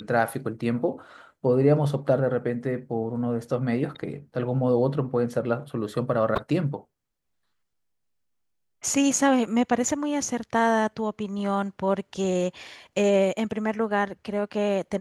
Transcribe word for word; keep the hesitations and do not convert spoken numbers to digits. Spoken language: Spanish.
tráfico, el tiempo, podríamos optar de repente por uno de estos medios que de algún modo u otro pueden ser la solución para ahorrar tiempo. Sí, sabes, me parece muy acertada tu opinión porque, eh, en primer lugar, creo que